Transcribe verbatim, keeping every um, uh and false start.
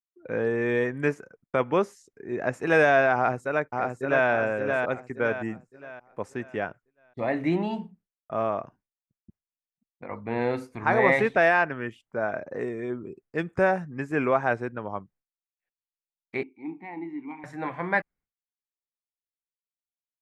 آه، نس... طب بص، أسئلة. هسألك أسئلة. سؤال كده دي بسيط يعني. سؤال ديني. اه، ربنا يستر، حاجة بسيطة ماشي. يعني، مش تا... إيه، امتى نزل الوحي على سيدنا محمد؟ إيه امتى نزل وحي سيدنا محمد؟